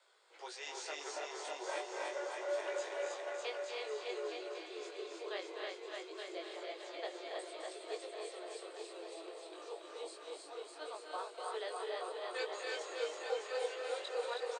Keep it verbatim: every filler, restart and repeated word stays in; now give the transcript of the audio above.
Posez simplement le sourire. Pour elle, toujours plus, faisant croire que cela, cela, cela,